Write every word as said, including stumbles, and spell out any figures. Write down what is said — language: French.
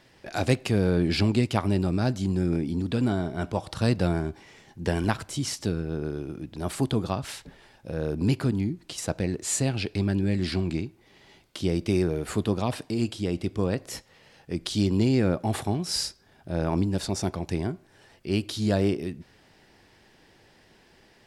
Avec euh, Jean-Guay Carnet Nomade, il, ne, il nous donne un, un portrait d'un, d'un artiste, euh, d'un photographe euh, méconnu qui s'appelle Serge Emmanuel Jean-Guay, qui a été euh, photographe et qui a été poète, euh, qui est né euh, en France euh, en dix-neuf cent cinquante et un et qui a... Euh,